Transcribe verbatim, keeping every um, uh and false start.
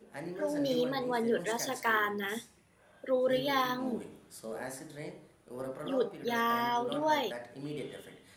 พรุ่ง Animals and นี้ human มัน beings วัน they หยุด must ราช have การ savings. นะ รู้หรือ They ยัง will be moving. So acid rain over a หยุด prolonged period of ยาว time will ด้ not วย have that immediate effect.